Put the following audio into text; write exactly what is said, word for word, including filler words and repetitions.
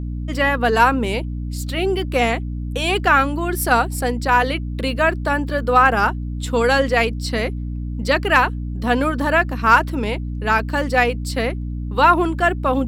जायवलामे स्ट्रिंगकेँ एक आँगुरसँ सञ्चालित ट्रिगर तन्त्र द्वारा छोड़ल जाइत छै जकरा धनुर्धरक हाथमे राखल जाइत छै वा हुनकर पहुँचक बाहर राखल जाइत छै।